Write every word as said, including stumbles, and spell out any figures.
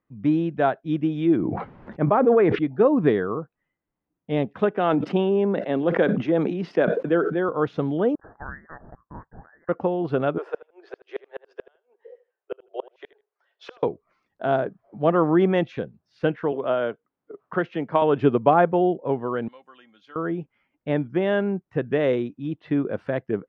b dot e d u. And by the way, if you go there and click on team and look up Jim Estep, there, there are some links for articles and other things that Jim has done. So, uh, want to re-mention Central uh, Christian College of the Bible over in Moberly, Missouri. And then today, E two Effective